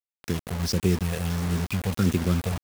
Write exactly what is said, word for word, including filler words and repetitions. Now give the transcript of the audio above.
qualcosa sapete, eh, uno dei più importanti in quanto